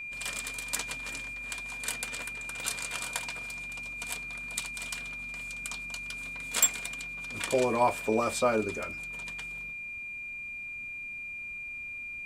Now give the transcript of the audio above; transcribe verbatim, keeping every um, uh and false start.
And pull it off the left side of the gun.